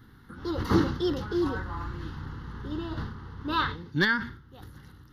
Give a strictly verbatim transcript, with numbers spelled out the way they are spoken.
Eat it, eat it, eat it, eat it. Eat it now. Now?